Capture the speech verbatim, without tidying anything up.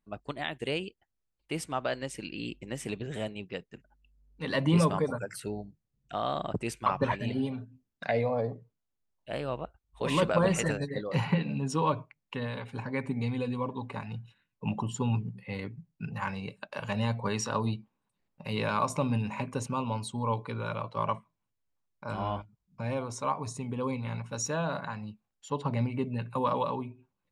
لما تكون قاعد رايق تسمع بقى الناس اللي ايه، الناس اللي بتغني بجد بقى. القديمة تسمع ام وكده. كلثوم، اه تسمع عبد عبد الحليم. الحليم. ايوه ايوه. ايوه بقى، خش والله بقى كويس بالحتت ان الحلوه دي. ان ذوقك في الحاجات الجميلة دي برضو يعني. ام كلثوم آه، يعني اغانيها كويسة قوي. هي اصلا من حتة اسمها المنصورة وكده لو تعرف. آه اه فهي بصراحة والسنبلاوين يعني، بس هي يعني صوتها جميل جدا قوي قوي قوي.